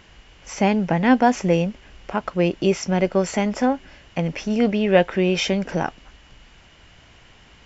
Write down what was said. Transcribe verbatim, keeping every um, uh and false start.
Saint Barnabas Lane Parkway East Medical Centre and P U B Recreation Club